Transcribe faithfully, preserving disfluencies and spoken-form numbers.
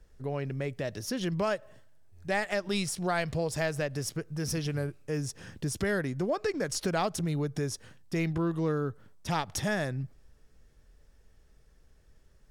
going to make that decision. But that at least Ryan Poles has that dis- decision as disparity. The one thing that stood out to me with this Dane Brugler top ten